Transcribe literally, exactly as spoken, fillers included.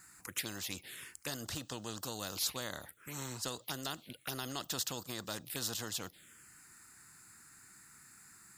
opportunity, then people will go elsewhere. Mm. So, and that, and I'm not just talking about visitors or